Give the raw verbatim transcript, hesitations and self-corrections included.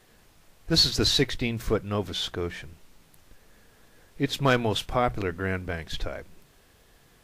This is the sixteen foot Nova Scotian. It's my most popular Grand Banks type.